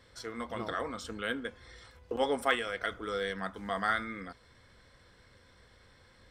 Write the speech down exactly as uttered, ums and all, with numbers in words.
uno contra no. uno, simplemente. Un poco un fallo de cálculo de Matumbaman.